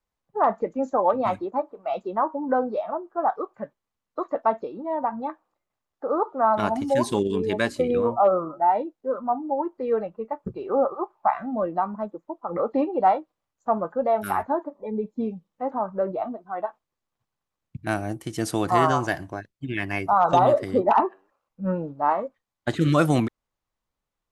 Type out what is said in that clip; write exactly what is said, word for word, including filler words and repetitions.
Tức là thịt chiên xù ở nhà chị thấy chị mẹ chị nấu cũng đơn giản lắm, cứ là ướp thịt, ướp thịt ba chỉ nhá Đăng nhá. Cứ ướp là À, móng thịt chiên muối, xù dùng thịt ba chỉ đúng tiêu, không? ừ đấy, cứ móng muối tiêu này kia các kiểu, rồi ướp khoảng mười lăm hai mươi phút hoặc nửa tiếng gì đấy. Xong rồi cứ đem cả À, thớ thịt đem đi chiên. Thế thôi, đơn giản vậy thôi đó. à thịt chiên xù thế đơn Ờ, giản quá. Nhưng mà này ờ không như đấy thì thế. đấy. Ừ đấy. Nói chung mỗi vùng